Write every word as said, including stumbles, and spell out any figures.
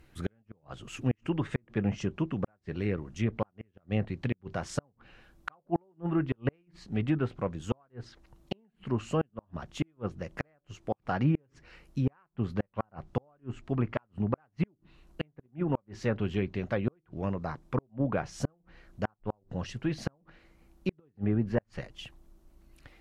grandiosos. Um estudo feito pelo Instituto Brasileiro de Planejamento e Tributação calculou o número de leis, medidas provisórias, instruções normativas, decretos, portarias e atos declaratórios publicados no Brasil entre mil novecentos e oitenta e oito, o ano da promulgação da atual Constituição, e dois mil e dezessete.